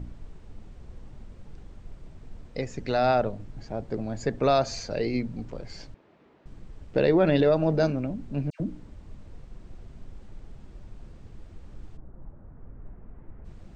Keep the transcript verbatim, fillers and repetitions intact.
Ese, claro, exacto, como ese plus ahí, pues. Pero ahí bueno, ahí le vamos dando, ¿no? Ujú.